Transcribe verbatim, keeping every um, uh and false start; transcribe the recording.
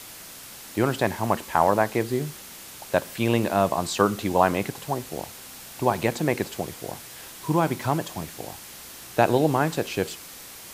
Do you understand how much power that gives you? That feeling of uncertainty, will I make it to twenty-four? Do I get to make it to twenty-four? Who do I become at twenty-four? That little mindset shift